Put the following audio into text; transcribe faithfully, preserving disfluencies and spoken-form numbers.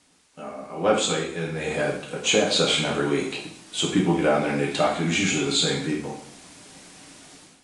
uh, a website, and they had a chat session every week. So people get on there and they talk to, it was usually the same people.